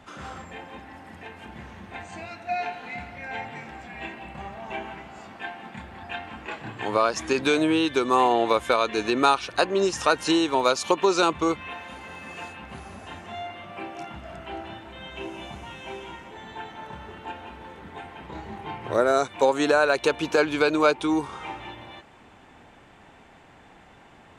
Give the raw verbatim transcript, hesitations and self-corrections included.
On va rester deux nuits, demain on va faire des démarches administratives, on va se reposer un peu. Voilà, Port Vila, la capitale du Vanuatu.